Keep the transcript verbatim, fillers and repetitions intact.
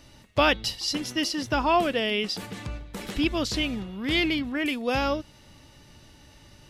But since this is the holidays, if people sing really, really well,